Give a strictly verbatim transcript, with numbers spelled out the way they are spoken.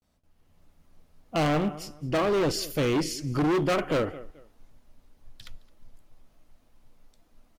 Aunt Dahlia's face grew darker.